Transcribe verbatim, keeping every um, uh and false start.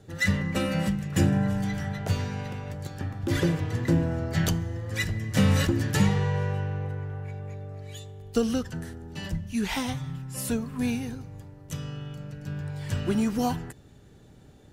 The look you had surreal when you walk